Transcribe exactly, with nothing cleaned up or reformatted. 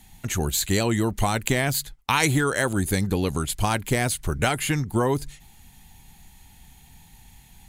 Or scale your podcast? I Hear Everything delivers podcast production, growth,